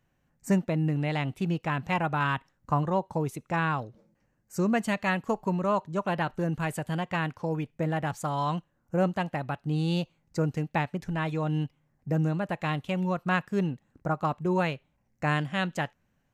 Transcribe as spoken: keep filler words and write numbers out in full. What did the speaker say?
ซึ่งเป็นหนึ่งในแหล่งที่มีการแพร่ระบาดของโรคโควิด สิบเก้า ศูนย์บัญชาการควบคุมโรคยกระดับเตือนภัยสถานการณ์โควิดเป็นระดับสองเริ่มตั้งแต่บัดนี้จนถึงแปดมิถุนายนดำเนินมาตรการเข้มงวดมากขึ้นประกอบด้วยการห้ามจัด